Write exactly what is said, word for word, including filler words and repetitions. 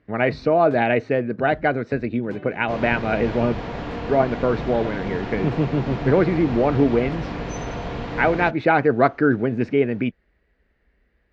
When I saw that, I said the bracket guys with sense of humor. They put Alabama as one of drawing the first four winner here because there's always usually one who wins. I would not be shocked if Rutgers wins this game and beats